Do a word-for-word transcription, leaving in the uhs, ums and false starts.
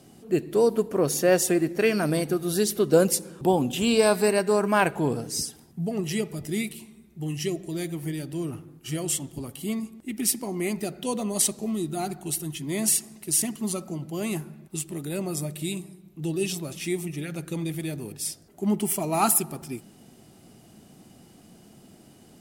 de todo o processo de treinamento dos estudantes. Bom dia, vereador Marcos. Bom dia, Patrick. Bom dia ao colega vereador Gelson Polacchini e principalmente a toda a nossa comunidade constantinense que sempre nos acompanha nos programas aqui do Legislativo direto da Câmara de Vereadores. Como tu falaste, Patrick,